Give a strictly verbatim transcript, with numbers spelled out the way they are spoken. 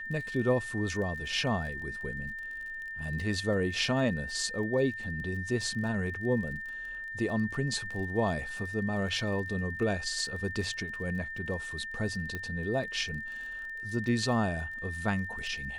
Nekhlúdof was rather shy with women, and his very shyness awakened in this married woman, the unprincipled wife of the Maréchal de Noblesse of a district where Nekhlúdof was present at an election, the desire of vanquishing